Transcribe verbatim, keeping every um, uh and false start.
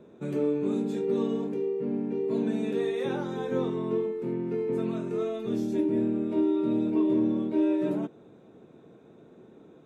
मुझको ओ मेरे यारो समझना मुश्किल हो गया।